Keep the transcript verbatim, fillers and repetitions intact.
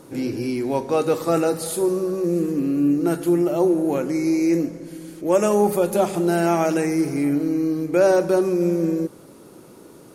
به وقد خلت سنة الأولين ولو فتحنا عليهم بابا